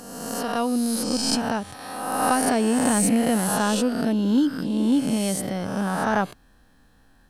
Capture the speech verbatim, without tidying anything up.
sau un citat. Faza ei transmite mesajul că nimic, nimic nu este în afara